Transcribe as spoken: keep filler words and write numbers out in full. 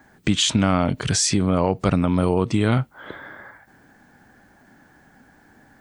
епична, красива оперна мелодия.